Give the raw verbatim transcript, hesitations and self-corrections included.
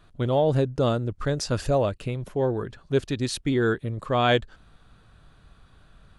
When all had done, the Prince Hafela came forward, lifted his spear, and cried,